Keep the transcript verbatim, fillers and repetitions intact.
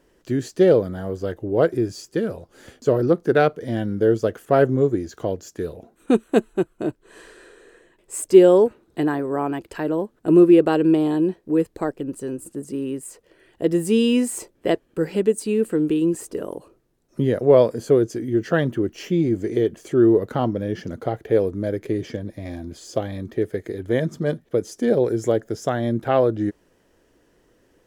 do Still. And I was like, what is Still? So I looked it up, and there's like five movies called Still. Still, an ironic title, a movie about a man with Parkinson's disease, a disease that prohibits you from being still. Yeah, well, so it's you're trying to achieve it through a combination, a cocktail of medication and scientific advancement, but still is like the Scientology.